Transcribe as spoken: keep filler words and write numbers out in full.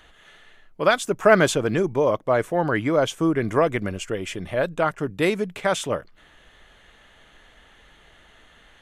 Well, that's the premise of a new book by former U S Food and Drug Administration head Doctor David Kessler.